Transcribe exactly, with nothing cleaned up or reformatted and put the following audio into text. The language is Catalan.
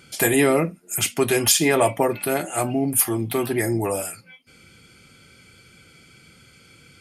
L'exterior es potencia la porta amb un frontó triangular.